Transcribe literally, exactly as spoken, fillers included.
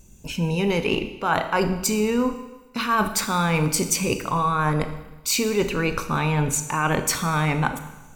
community, but I do have time to take on two to three clients at a time